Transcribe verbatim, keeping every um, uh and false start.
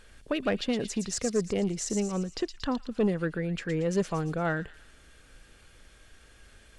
Quite by chance, he discovered Dandy sitting on the tip top of an evergreen tree as if on guard.